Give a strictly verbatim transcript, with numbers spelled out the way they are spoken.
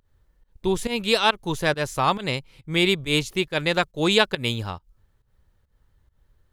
तुसें गी हर कुसै दे सामनै मेरी बेजती करने दा कोई हक्क नेईं हा।